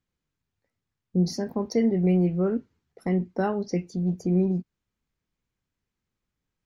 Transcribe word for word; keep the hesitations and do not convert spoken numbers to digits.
Une cinquantaine de bénévoles prennent part aux activités militaires.